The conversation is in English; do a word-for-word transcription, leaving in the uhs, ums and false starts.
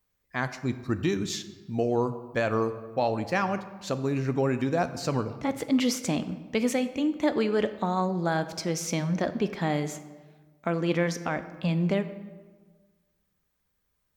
actually produce more, better quality talent. Some leaders are going to do that and some are not. That's interesting, because I think that we would all love to assume that because our leaders are in their